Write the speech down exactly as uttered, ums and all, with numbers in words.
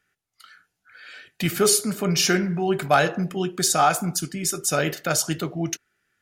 Die Fürsten von Schönburg-Waldenburg besaßen zu dieser Zeit das Rittergut